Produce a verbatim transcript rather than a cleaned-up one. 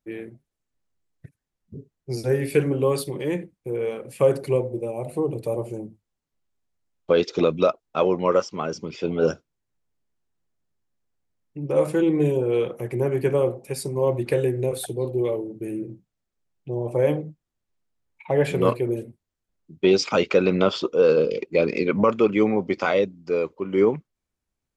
إيه. زي فيلم اللي هو اسمه ايه فايت كلاب ده، عارفه ولا تعرفه يعني؟ فايت كلاب؟ لا، اول مره اسمع اسم الفيلم ده. ده فيلم آه، أجنبي كده، بتحس إن هو بيكلم نفسه برضو أو بي... إن هو فاهم حاجة شبه انه كده يعني. بيصحى يكلم نفسه، آه يعني برضو اليوم بيتعاد آه، كل يوم.